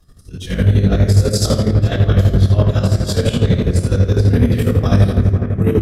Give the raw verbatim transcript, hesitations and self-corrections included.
the journey. Like I said, starting with the tagline for this podcast essentially is that there's many different lives with real